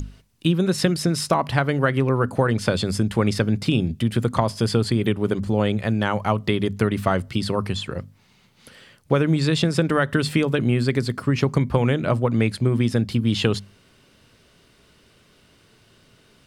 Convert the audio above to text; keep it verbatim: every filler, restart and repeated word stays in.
Even The Simpsons stopped having regular recording sessions in twenty seventeen due to the costs associated with employing a now outdated thirty-five piece orchestra. Whether musicians and directors feel that music is a crucial component of what makes movies and T V shows